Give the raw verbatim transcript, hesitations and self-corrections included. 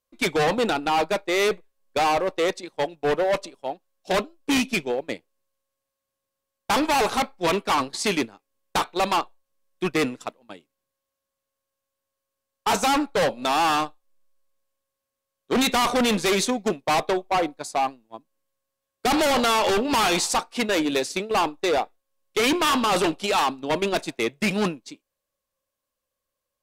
กี่โกมินานากเตการเตจิของโบโดจิของคนปีกี่โกเมตั้งวัลขัดปวนกลางสิลินะตักละมาตุเดนขัดออกมาอาจารย์ตอบนะตุนิตาคนอินเจสุกุมปาโตปาอินกสังนวมกามอนาองไม้สักขินัยเลสิงลามเตะเกยมามาจงกีอามนวมิงอาจิเตดิงุนจิ